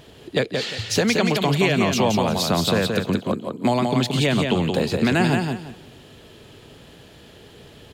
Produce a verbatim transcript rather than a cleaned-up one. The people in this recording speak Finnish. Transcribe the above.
Ja, ja se, mikä minusta on hienoa suomalaisessa, on se, että kun me ollaan kumminkin hienotunteisia. Me nähdään